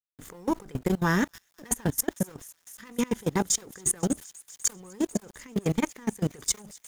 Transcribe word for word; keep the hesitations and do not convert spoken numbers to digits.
phố của tỉnh Thanh Hóa đã sản xuất được hai mươi hai phẩy năm triệu cây giống, trồng mới được hai nghìn hecta rừng tập trung